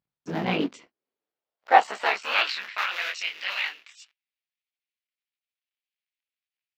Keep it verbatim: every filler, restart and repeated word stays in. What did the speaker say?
two thousand eight. Press Association follows in the